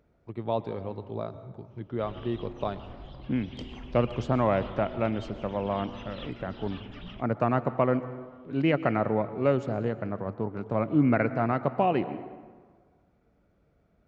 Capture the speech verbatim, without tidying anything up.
valtiojohdolta tulee nykyään viikoittain. Hmm. Tarvitsetko sanoa, että lännessä tavallaan äh, ikään kuin annetaan aika paljon liekanarua, löysää liekanarua Turkille, tavallaan ymmärretään aika paljon?